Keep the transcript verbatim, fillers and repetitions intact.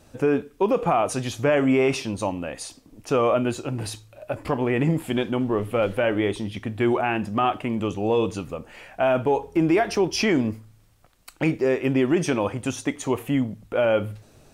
The other parts are just variations on this. So, and there's, and there's probably an infinite number of uh, variations you could do, and Mark King does loads of them. Uh, but in the actual tune, he, uh, in the original, he does stick to a few uh,